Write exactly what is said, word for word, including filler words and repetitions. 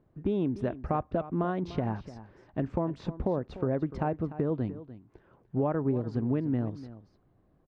beams that propped up mine shafts and formed supports for every type of building, water wheels and windmills.